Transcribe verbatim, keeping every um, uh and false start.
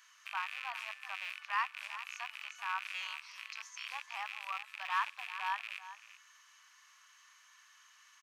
आने वाले upcoming track में हम सब के सामने जो सीरत है वो अब बरार परिवार में